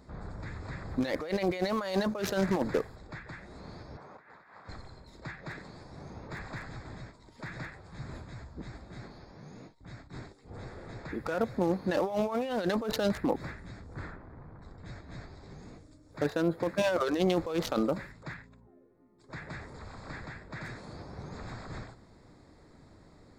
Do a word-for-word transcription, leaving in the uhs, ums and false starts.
Nek kowe nang kene maine Poison Smoke tuh. Karepmu, nek wong-wonge ngene Poison Smoke. Poison Smoke-nya ngene New Poison toh.